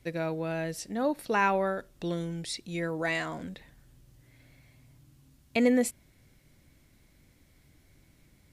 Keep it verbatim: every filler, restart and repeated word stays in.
ago was, no flower blooms year-round. And in this